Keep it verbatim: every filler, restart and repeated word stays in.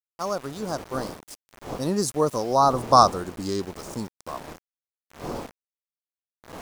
However, you have brains, and it is worth a lot of bother to be able to think properly.